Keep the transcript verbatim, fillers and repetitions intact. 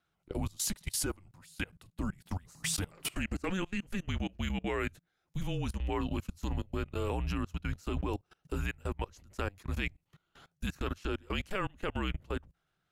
That was a sixty-seven percent to thirty-three percent. I mean, I think we were, we were worried. We've always been worried with it when uh, Honduras were doing so well that they didn't have much in the tank. And I think this kind of showed it. I mean, Cameroon played